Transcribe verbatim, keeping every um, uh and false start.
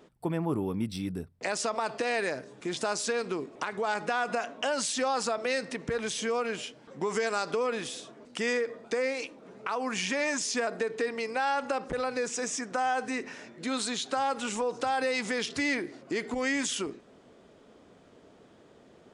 comemorou a medida. Essa matéria que está sendo aguardada ansiosamente pelos senhores governadores, que tem a urgência determinada pela necessidade de os estados voltarem a investir e, com isso,